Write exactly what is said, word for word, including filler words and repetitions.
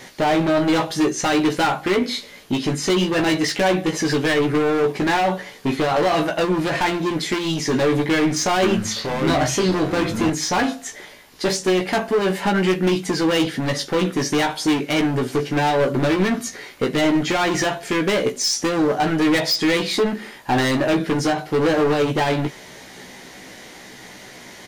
down on the opposite side of that bridge. You can see when I described this as a very rural canal, we've got a lot of overhanging trees and overgrown sides, not a single boat in sight. Just a couple of hundred metres away from this point is the absolute end of the canal at the moment. It then dries up for a bit, it's still under restoration, and then opens up a little way down